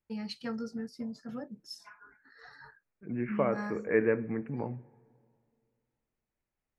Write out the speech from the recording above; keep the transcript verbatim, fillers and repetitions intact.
E acho que é um dos meus filmes favoritos. De fato, Mas... ele é muito bom.